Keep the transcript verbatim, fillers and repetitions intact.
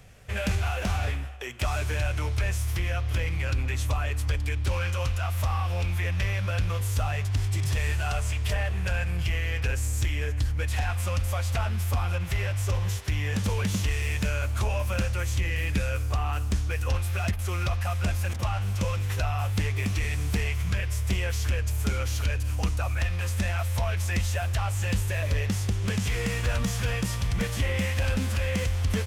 Allein, egal wer du bist, wir bringen dich weit. Mit Geduld und Erfahrung, wir nehmen uns Zeit. Die Trainer, sie kennen jedes Ziel. Mit Herz und Verstand fahren wir zum Spiel. Durch jede Kurve, durch jede Bahn. Mit uns bleibst du locker, bleibst entspannt und klar. Wir gehen den Weg mit dir Schritt für Schritt. Und am Ende ist der Erfolg sicher, das ist der Hit. Mit jedem Schritt, mit jedem Dreh.